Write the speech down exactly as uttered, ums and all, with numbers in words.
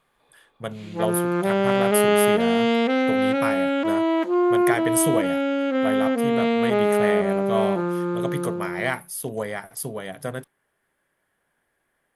มันเราสูทางภาครัฐสูญเสียตรงนี้ไปอ่ะนะมันกลายเป็นสวยอ่ะรายรับที่แบบไม่ดีแคลร์แล้วก็แล้วก็ผิดกฎหมายอ่ะสวยอ่ะสวยอ่ะเจ้าหน้า